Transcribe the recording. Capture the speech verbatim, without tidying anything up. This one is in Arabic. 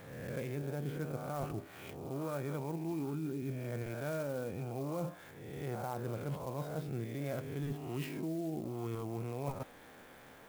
يبدأ الشركة بتاعته. هو هنا برضو يقول يعني ده ان هو بعد ما كان خلاص حاسس ان الدنيا قفلت في وشه وان هو